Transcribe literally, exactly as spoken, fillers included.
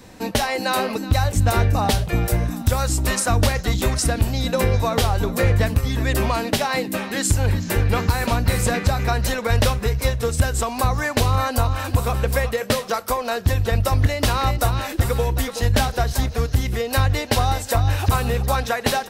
Kind all my girls start ball. Justice are where the youths them need overall. The way them deal with mankind. Listen, no I'm on this uh, Jack and Jill went up the hill to sell some marijuana. Fuck up the bed, they broke Jack Crown and Jill came tumbling after. Think about beef, she daughter, sheep to thief in the pasture. And if one tried that